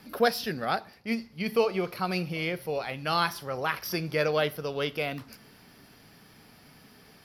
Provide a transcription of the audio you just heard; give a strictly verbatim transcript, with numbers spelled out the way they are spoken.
Question, right? You, you thought you were coming here for a nice, relaxing getaway for the weekend.